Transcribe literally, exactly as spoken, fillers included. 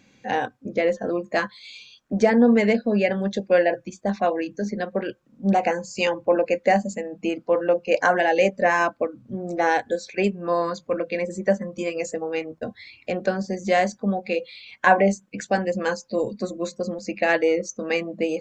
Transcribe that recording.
uh, ya eres adulta, ya no me dejo guiar mucho por el artista favorito, sino por la canción, por lo que te hace sentir, por lo que habla la letra, por mm, la- los ritmos, por lo que necesitas sentir en ese momento. Entonces ya es como que abres, expandes más tu- tus gustos musicales, tu mente y